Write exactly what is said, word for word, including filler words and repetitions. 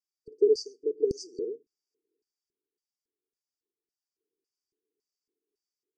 Terus yapmak lazım ya.